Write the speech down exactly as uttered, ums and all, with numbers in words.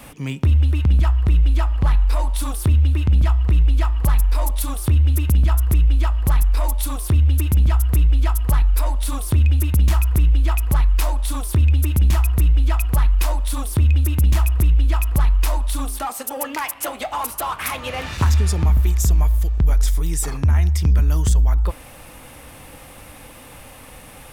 me. Beat me, beat me up, beat me up like Pro Tools. Beat me, beat me up, beat me up like Pro Tools. Beat me, beat me up, beat me up like Pro Tools. Beat me, beat me up, beat me up like Pro Tools. Beat me, beat me up, beat me up like Pro Tools. Beat me, beat me up, beat me up like Pro Tools. Beat me, beat me up, beat me up like Pro Tools. Dancing all night till your arms start hanging in. Ice cream's on my feet, so my footwork's freezing. nineteen below, so I got